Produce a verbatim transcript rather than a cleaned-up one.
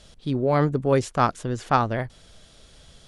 He warmed the boy's thoughts of his father.